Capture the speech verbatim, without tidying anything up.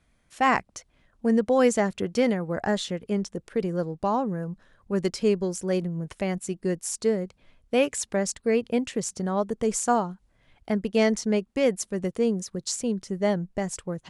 Fact, when the boys after dinner were ushered into the pretty little ballroom where the tables laden with fancy goods stood, they expressed great interest in all that they saw, and began to make bids for the things which seemed to them best worth